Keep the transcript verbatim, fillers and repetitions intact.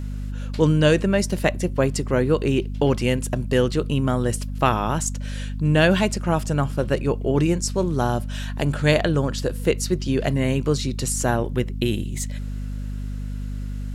will know the most effective way to grow your e- audience and build your email list fast, know how to craft an offer that your audience will love, and create a launch that fits with you and enables you to sell with ease.